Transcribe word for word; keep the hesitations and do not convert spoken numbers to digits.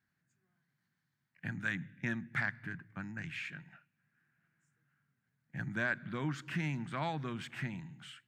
And they impacted a nation. And that those kings, all those kings,